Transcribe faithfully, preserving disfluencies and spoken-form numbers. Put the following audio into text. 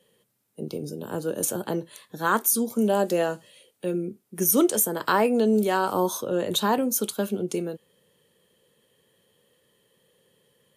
in dem Sinne. Also er ist ein Ratsuchender, der ähm, gesund ist, seine eigenen ja auch äh, Entscheidungen zu treffen und dem